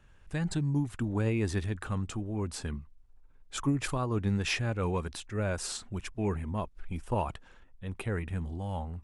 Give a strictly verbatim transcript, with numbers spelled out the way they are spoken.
Phantom moved away as it had come towards him. Scrooge followed in the shadow of its dress, which bore him up, he thought, and carried him along.